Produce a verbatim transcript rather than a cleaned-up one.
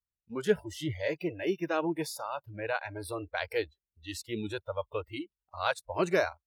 مجھے خوشی ہے کہ نئی کتابوں کے ساتھ میرا ایمیزون پیکیج، جس کی مجھے توقع تھی، آج پہنچ گیا۔